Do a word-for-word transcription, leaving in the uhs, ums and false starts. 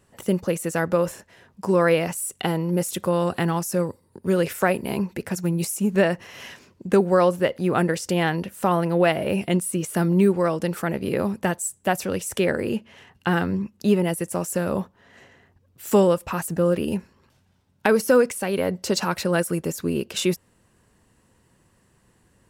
Thin Places are both glorious and mystical and also really frightening, because when you see the the world that you understand falling away and see some new world in front of you, that's that's really scary, um, even as it's also full of possibility. I was so excited to talk to Leslie this week. She was